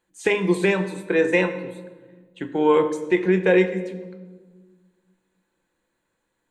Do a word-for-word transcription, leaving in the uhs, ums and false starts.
cem, duzentos, trezentos. Tipo, eu acreditaria que tipo,